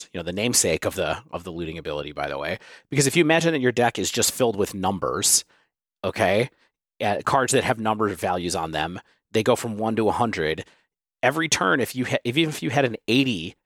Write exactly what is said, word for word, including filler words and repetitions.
you know, the namesake of the of the looting ability, by the way. Because if you imagine that your deck is just filled with numbers, okay, uh, cards that have number values on them, they go from one to one hundred. Every turn, if you ha- even if you had an eighty